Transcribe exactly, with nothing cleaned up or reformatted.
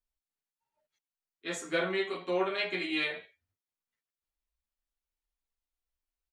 इस गर्मी को तोड़ने के लिए